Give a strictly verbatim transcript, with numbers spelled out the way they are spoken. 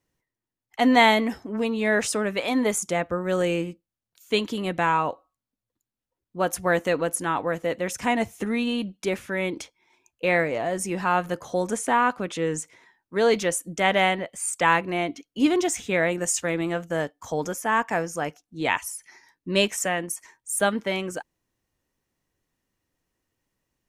And then when you're sort of in this dip or really thinking about what's worth it, what's not worth it, there's kind of three different areas. You have the cul-de-sac, which is really just dead end, stagnant. Even just hearing this framing of the cul-de-sac, I was like, yes, makes sense. Some things